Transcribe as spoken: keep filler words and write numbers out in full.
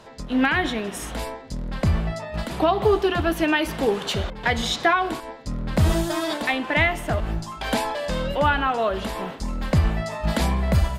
Imagens? Qual cultura você mais curte? A digital? A impressa? Ou a analógica?